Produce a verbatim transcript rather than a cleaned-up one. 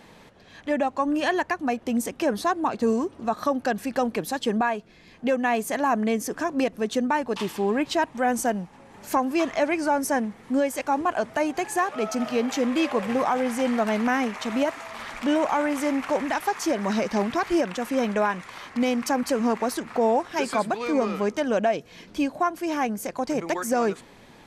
Điều đó có nghĩa là các máy tính sẽ kiểm soát mọi thứ và không cần phi công kiểm soát chuyến bay. Điều này sẽ làm nên sự khác biệt với chuyến bay của tỷ phú Richard Branson. Phóng viên Eric Johnson, người sẽ có mặt ở Tây Texas để chứng kiến chuyến đi của Blue Origin vào ngày mai, cho biết Blue Origin cũng đã phát triển một hệ thống thoát hiểm cho phi hành đoàn, nên trong trường hợp có sự cố hay có bất thường với tên lửa đẩy, thì khoang phi hành sẽ có thể tách rời.